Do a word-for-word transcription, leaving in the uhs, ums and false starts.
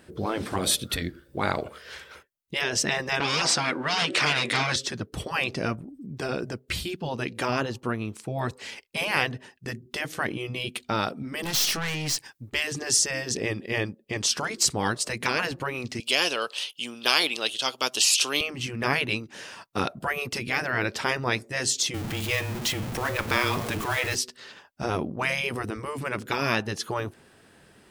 Blind prostitute. Wow. Yes, and then also it really kind of goes to the point of the the people that God is bringing forth and the different unique uh, ministries, businesses, and, and, and street smarts that God is bringing together, uniting, like you talk about the streams uniting, uh, bringing together at a time like this to begin to bring about the greatest uh, wave or the movement of God that's going